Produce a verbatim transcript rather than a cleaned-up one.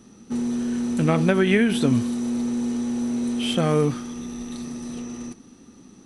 and I've never used them, so